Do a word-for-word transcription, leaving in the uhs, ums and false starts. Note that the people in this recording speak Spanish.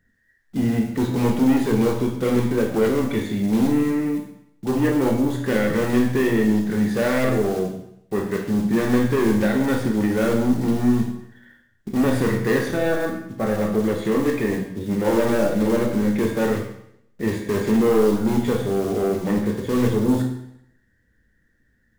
Y pues como tú dices, no estoy totalmente de acuerdo en que si un gobierno busca realmente neutralizar o pues definitivamente dar una seguridad, un, una certeza para la población de que pues, no, van a, no van a tener que estar este, haciendo luchas o, o manifestaciones o búsquedas